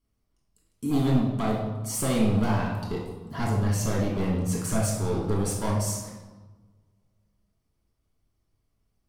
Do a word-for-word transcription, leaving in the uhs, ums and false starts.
even by saying that, it hasn't necessarily been successful. The response